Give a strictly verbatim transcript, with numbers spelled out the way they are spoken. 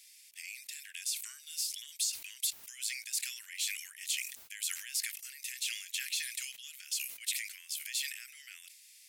Pain, tenderness, firmness, lumps, bumps, bruising, discoloration, or itching. There's a risk of unintentional injection into a blood vessel, which can cause vision abnormality.